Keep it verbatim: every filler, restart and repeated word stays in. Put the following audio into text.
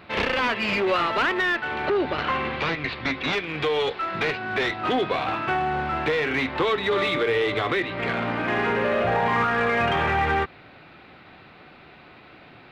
Radio Habana, Cuba. Transmitiendo desde Cuba, territorio libre en América.